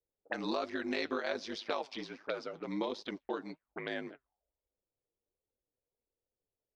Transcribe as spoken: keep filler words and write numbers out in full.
and love your neighbor as yourself, Jesus says, are the most important commandments.